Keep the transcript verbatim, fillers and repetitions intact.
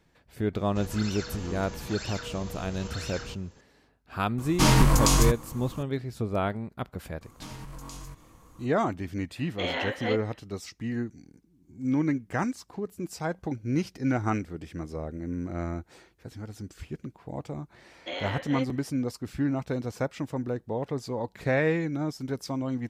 für dreihundertsiebenundsiebzig Yards, vier Touchdowns, eine Interception. Haben sie die Patriots, muss man wirklich so sagen, abgefertigt. Ja, definitiv. Also Jacksonville hatte das Spiel nur einen ganz kurzen Zeitpunkt nicht in der Hand, würde ich mal sagen. Im, äh, ich weiß nicht, war das im vierten Quarter? Da hatte man so ein bisschen das Gefühl nach der Interception von Blake Bortles, so okay, ne, es sind jetzt zwar noch irgendwie